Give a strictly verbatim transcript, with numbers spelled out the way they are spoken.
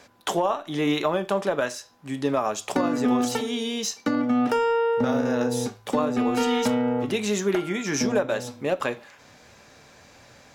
trois, il est en même temps que la basse du démarrage. trois, zéro, six, basse, trois, zéro, six. Et dès que j'ai joué l'aigu, je joue la basse, mais après.